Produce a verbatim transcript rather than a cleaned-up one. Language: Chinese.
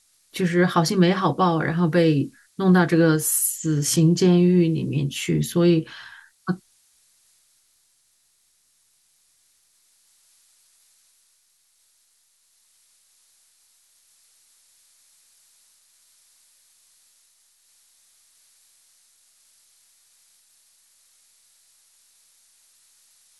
就是好心没好报，然后被弄到这个死刑监狱里面去，所以